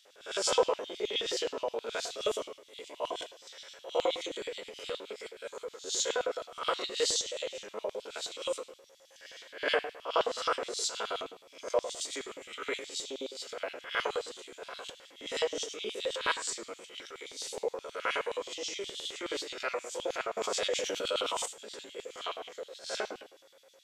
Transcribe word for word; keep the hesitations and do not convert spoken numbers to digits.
少了一些信号的来测试地方，我们决定停止现在的阿里的信号的测试。阿里汉三说这个瑞奇是阿里的，也是一个大这个瑞奇for the Bible is used to have full conversation with the hospitality of the